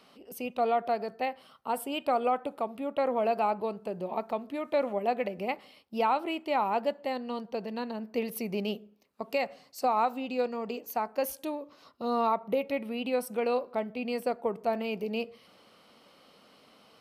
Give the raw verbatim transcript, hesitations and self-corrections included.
Seat allot ಆಗುತ್ತೆ. ಆ seat ಅಲಾಟು computer ಒಳಗೆ ಆಗುವಂಥದ್ದು. ಆ ಕಂಪ್ಯೂಟರ್ ಒಳಗಡೆಗೆ ಯಾವ ರೀತಿ ಆಗುತ್ತೆ ಅನ್ನೋವಂಥದ್ದನ್ನು ನಾನು ತಿಳಿಸಿದ್ದೀನಿ. ಓಕೆ, ಸೊ ಆ ವಿಡಿಯೋ ನೋಡಿ. ಸಾಕಷ್ಟು ಅಪ್ಡೇಟೆಡ್ ವೀಡಿಯೋಸ್ಗಳು ಕಂಟಿನ್ಯೂಸ್ ಆಗಿ ಕೊಡ್ತಾನೇ ಇದ್ದೀನಿ.